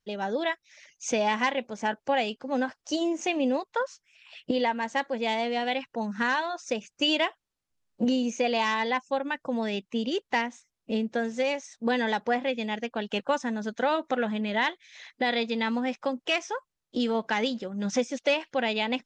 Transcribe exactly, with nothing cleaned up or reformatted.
levadura, se deja reposar por ahí como unos quince minutos y la masa pues ya debe haber esponjado, se estira y se le da la forma como de tiritas. Entonces, bueno, la puedes rellenar de cualquier cosa. Nosotros por lo general la rellenamos es con queso y bocadillo. No sé si ustedes por allá en